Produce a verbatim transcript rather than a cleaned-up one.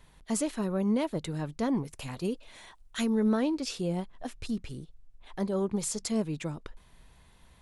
As if I were never to have done with Caddy, I'm reminded here of Pee-Pee and old Mister Turveydrop.